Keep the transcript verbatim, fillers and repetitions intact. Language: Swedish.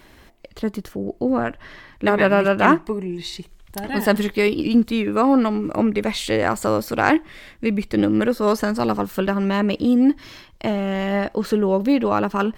trettiotvå år. La, men la, la, la. Vilken bullshitare. Och sen försökte jag intervjua honom om diverse, alltså sådär. Vi bytte nummer och så. Och sen så i alla fall följde han med mig in. Eh, och så låg vi då i alla fall